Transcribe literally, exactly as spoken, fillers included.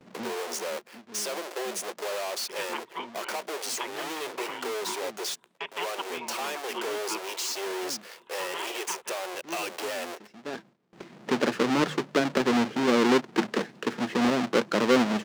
was that seven points in the playoffs and a couple of just really big goals throughout this run with timely goals in each series, and he gets it done again. De transformar sus plantas de energía eléctrica que funcionaban por carbón